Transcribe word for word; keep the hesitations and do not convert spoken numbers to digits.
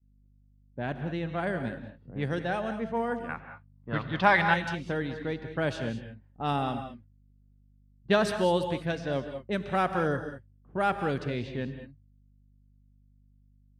Bad for the environment. You heard that one before? Yeah. You're, you're talking nineteen thirties, Great Depression. Um, dust bowls because of improper crop rotation.